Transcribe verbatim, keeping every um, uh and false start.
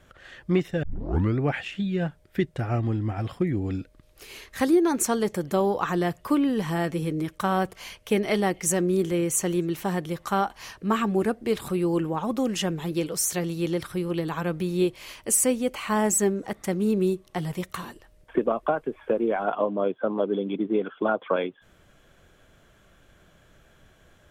مثال الوحشية في التعامل مع الخيول. خلينا نسلط الضوء على كل هذه النقاط. كان لك زميلي سليم الفهد لقاء مع مربي الخيول وعضو الجمعية الأسترالية للخيول العربية السيد حازم التميمي الذي قال: السباقات السريعة أو ما يسمى بالإنجليزية الفلات ريس